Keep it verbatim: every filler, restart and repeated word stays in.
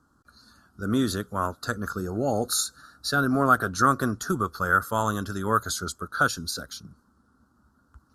The music, while technically a waltz, sounded more like a drunken tuba player falling into the orchestra's percussion section.